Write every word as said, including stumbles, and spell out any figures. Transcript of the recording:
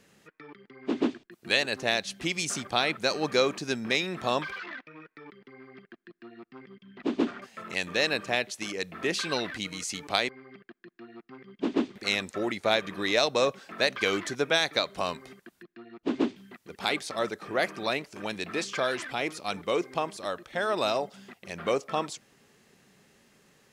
Then attach P V C pipe that will go to the main pump. And then attach the additional P V C pipe and forty-five degree elbow that go to the backup pump. The pipes are the correct length when the discharge pipes on both pumps are parallel and both pumps